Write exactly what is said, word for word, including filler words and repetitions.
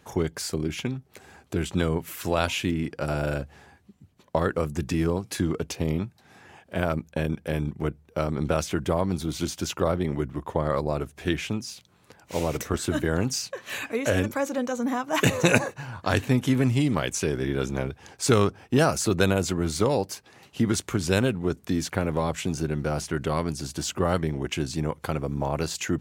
quick solution. There's no flashy uh, art of the deal to attain. Um, and, and what um, Ambassador Dobbins was just describing would require a lot of patience, a lot of perseverance. Are you saying and the president doesn't have that? I think even he might say that he doesn't have it. So, yeah, so then as a result, he was presented with these kind of options that Ambassador Dobbins is describing, which is, you know, kind of a modest troop